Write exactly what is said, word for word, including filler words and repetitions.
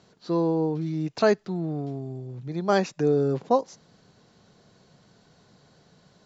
So we try to minimize the faults